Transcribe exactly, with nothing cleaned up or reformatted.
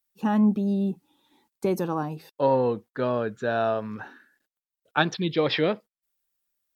can be dead or alive. Oh God, um, Anthony Joshua.